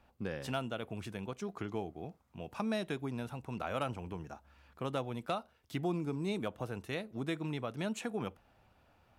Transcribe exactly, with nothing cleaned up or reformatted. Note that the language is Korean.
네. 지난달에 공시된 거 쭉 긁어오고 뭐 판매되고 있는 상품 나열한 정도입니다. 그러다 보니까 기본금리 몇 퍼센트에 우대금리 받으면 최고 몇